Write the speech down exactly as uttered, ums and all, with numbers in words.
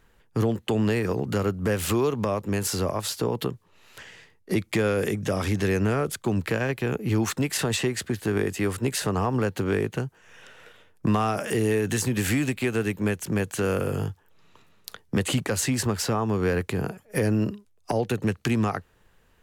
rond toneel, dat het bij voorbaat mensen zou afstoten. Ik, uh, ik daag iedereen uit, kom kijken. Je hoeft niks van Shakespeare te weten, je hoeft niks van Hamlet te weten. Maar uh, het is nu de vierde keer dat ik met, met, uh, met Guy Cassis mag samenwerken. En altijd met prima